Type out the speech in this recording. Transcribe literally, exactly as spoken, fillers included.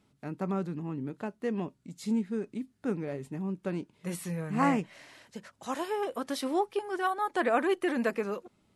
玉うどんの方に向かってもいち、にふんいっぷんぐらいですね本当にですよね、はい、であれ私ウォーキングであの辺り歩いてるんだけど